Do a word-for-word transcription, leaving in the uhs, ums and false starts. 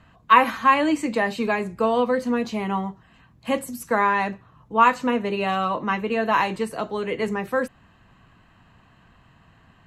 I highly suggest you guys go over to my channel, hit subscribe, watch my video. My video that I just uploaded is my first